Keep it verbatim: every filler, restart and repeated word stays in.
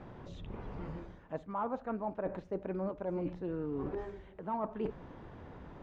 Uhum. As malvas, quando vão para crescer para, para muito... dão um apelido.